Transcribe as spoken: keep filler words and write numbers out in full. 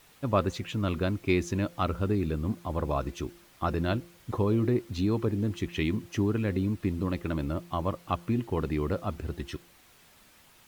വധശിക്ഷ നൽകാൻ കേസിന് അർഹതയില്ലെന്നും അവർ വാദിച്ചു. അതിനാൽ ഖോയുടെ ജീവപര്യന്തം ശിക്ഷയും ചൂരലടിയും പിന്തുണയ്ക്കണമെന്ന് അവർ അപ്പീൽ കോടതിയോട് അഭ്യർത്ഥിച്ചു.